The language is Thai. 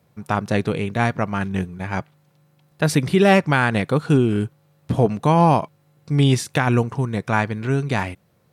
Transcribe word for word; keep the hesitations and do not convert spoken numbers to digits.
ตามใจตัวเองได้ประมาณหนึ่งนะครับแต่สิ่งที่แลกมาเนี่ยก็คือผมก็มีการลงทุนเนี่ยกลายเป็นเรื่องใหญ่